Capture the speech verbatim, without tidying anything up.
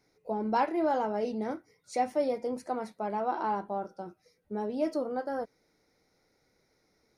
Quan va arribar la veïna, ja feia temps que m'esperava a la porta. M'havia tornat a despertar.